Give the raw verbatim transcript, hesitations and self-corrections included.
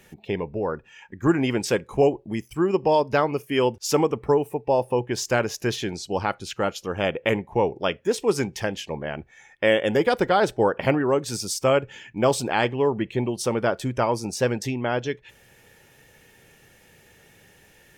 came aboard. Gruden even said, quote, "We threw the ball down the field. Some of the Pro Football Focus statisticians will have to scratch their head," end quote. Like, this was intentional, man. And, and they got the guys for it. Henry Ruggs is a stud. Nelson Agholor rekindled some of that two thousand seventeen magic.